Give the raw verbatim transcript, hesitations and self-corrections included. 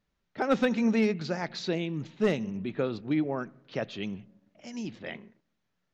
kind of thinking the exact same thing because we weren't catching anything.